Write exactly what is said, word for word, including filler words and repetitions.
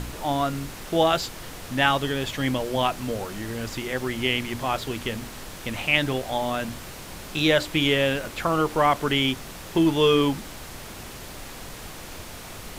on Plus. Now they're going to stream a lot more. You're going to see every game you possibly can can handle on E S P N, a Turner property, Hulu,